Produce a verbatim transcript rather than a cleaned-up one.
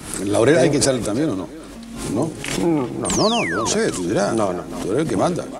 ¿Laurel hay que echarle también o no? ¿No? No, no, no, yo no sé, tú dirás. No, no, no. Tú eres el que manda.